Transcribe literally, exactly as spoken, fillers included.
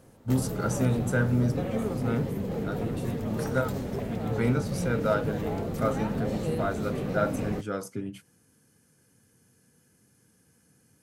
busca, assim, a gente serve o mesmo Deus, né? A gente busca o bem da sociedade ali, fazendo o que a gente faz, as atividades religiosas que a gente